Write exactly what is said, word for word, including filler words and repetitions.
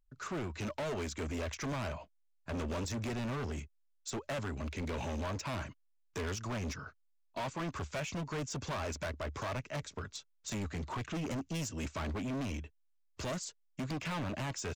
The crew can always go the extra mile, and the ones who get in early so everyone can go home on time. There's Grainger, offering professional-grade supplies backed by product experts so you can quickly and easily find what you need. Plus, you can count on access